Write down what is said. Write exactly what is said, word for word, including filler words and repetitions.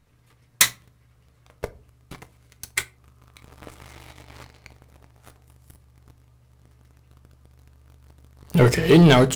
Okay, now